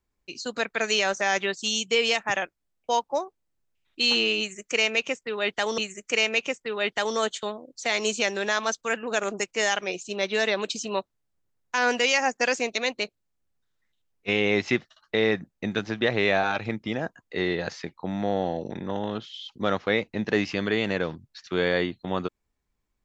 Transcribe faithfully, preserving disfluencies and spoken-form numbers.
Sí, súper perdida, o sea, yo sí de viajar poco y créeme que estoy vuelta a un, y créeme que estoy vuelta a un ocho, o sea, iniciando nada más por el lugar donde quedarme, sí me ayudaría muchísimo. ¿A dónde viajaste recientemente? Eh, sí, eh, entonces viajé a Argentina eh, hace como unos, bueno, fue entre diciembre y enero. Estuve ahí como